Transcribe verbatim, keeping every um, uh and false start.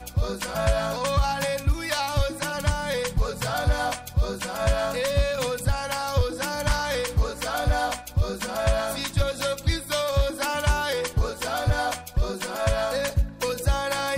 Hosanna, oh hallelujah, Hosanna, eh, Hosanna, Hosanna, eh, Hosanna, Hosanna, eh, Hosanna, Hosanna, si Joseph Christ, Hosanna, eh, Hosanna, Hosanna, eh, Hosanna